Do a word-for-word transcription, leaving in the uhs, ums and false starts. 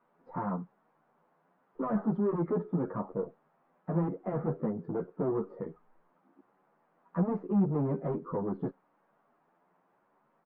Tam. Life was really good for the couple, and they had everything to look forward to. And this evening in April was just